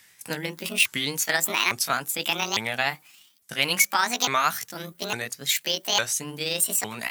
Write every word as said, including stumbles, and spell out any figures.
den Olympischen Spielen zwanzig einundzwanzig eine längere Trainingspause gemacht und bin etwas später in die Saison